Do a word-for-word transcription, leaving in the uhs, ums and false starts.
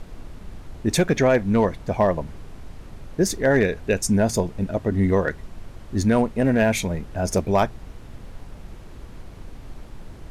They took a drive north to Harlem. This area that's nestled in Upper New York is known internationally as the Black